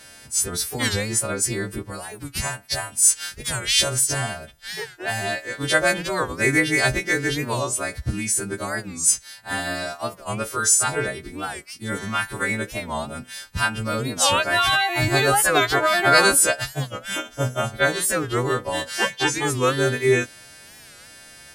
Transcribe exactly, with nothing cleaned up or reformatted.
So there was four days that I was here, and people were like, we can't dance, they try to shut us down, uh, which I found adorable. They literally, I think there literally was like police in the gardens uh, on, on the first Saturday, being like, you know, the Macarena came on and pandemonium struck. Oh, no, I found that so adorable. I found that so adorable. Just because London is